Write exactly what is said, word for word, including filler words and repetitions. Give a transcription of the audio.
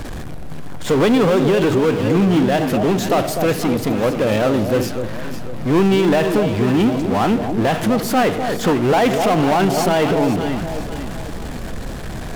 So when you hear this word unilateral, don't start stressing and saying, what the hell is this? Unilateral, uni, one, lateral side. So light from one side only.